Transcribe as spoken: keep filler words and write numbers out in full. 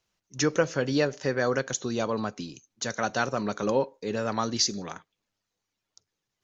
Jo preferia fer veure que estudiava al matí, ja que a la tarda amb la calor era de mal dissimular.